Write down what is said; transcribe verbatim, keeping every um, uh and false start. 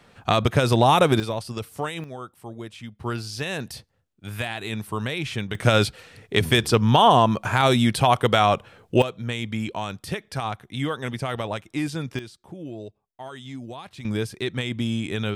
uh, because a lot of it is also the framework for which you present that information. Because if it's a mom, how you talk about what may be on TikTok, you aren't going to be talking about like, isn't this cool? Are you watching this? It may be in a